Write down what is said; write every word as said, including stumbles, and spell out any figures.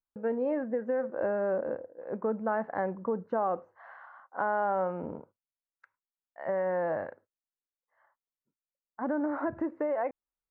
Lebanese deserve a, a good life and good jobs. Um, uh, I don't know what to say. I